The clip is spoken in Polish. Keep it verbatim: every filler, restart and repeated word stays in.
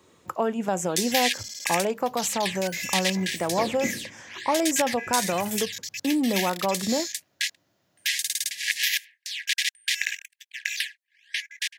oliwa z oliwek, olej kokosowy, olej migdałowy, olej z awokado lub inny łagodny,